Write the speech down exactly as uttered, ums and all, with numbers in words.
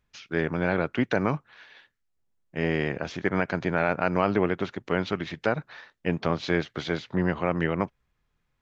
de manera gratuita, ¿no? Eh, así tiene una cantidad anual de boletos que pueden solicitar. Entonces, pues es mi mejor amigo, ¿no?